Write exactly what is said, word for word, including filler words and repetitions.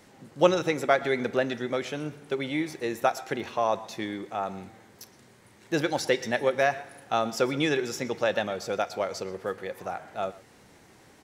One of the things about doing the blended root motion that we use is that's pretty hard to, um, there's a bit more state to network there. Um, so we knew that it was a single player demo, so that's why it was sort of appropriate for that. Uh,